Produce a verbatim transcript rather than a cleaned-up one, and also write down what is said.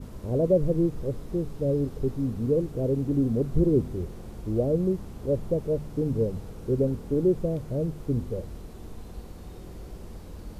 আলাদাভাবে ষষ্ঠ স্নায়ুর ক্ষতির বিরল কারণগুলির মধ্যে রয়েছে ওয়ার্নিক-কর্সাকফ সিনড্রোম এবং টোলোসা হ্যান্স সিনড্রোম।